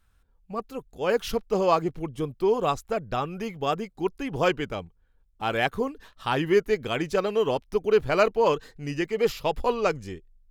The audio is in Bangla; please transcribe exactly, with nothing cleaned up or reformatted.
মাত্র কয়েক সপ্তাহ আগে পর্যন্ত রাস্তার ডানদিক বাঁদিক করতেই ভয় পেতাম, আর এখন হাইওয়েতে গাড়ি চালানো রপ্ত করে ফেলার পর নিজেকে বেশ সফল লাগছে।